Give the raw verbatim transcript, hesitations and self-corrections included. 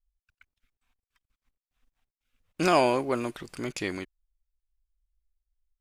No, igual no creo que me quede muy...